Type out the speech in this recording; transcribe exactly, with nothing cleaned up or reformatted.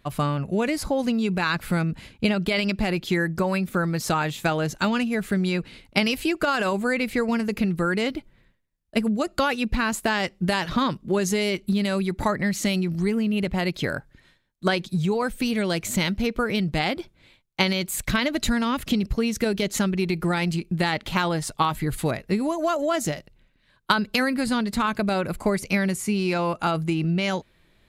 phone. What is holding you back from, you know, getting a pedicure, going for a massage, fellas? I want to hear from you. And if you got over it, if you're one of the converted, like what got you past that that hump? Was it, you know, your partner saying you really need a pedicure? Like your feet are like sandpaper in bed and it's kind of a turn off. Can you please go get somebody to grind you, that callus off your foot? Like, what, what was it? Um, Aaron goes on to talk about, of course, Aaron is C E O of the Male